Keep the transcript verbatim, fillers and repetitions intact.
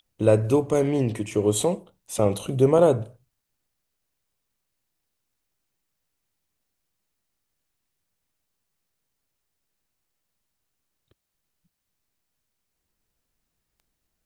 La dopamine que tu ressens, c'est un truc de malade.